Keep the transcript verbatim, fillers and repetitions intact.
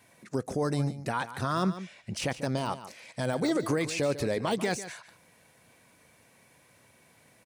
recording dot com and check them out. And uh, we have a great show today. My guest...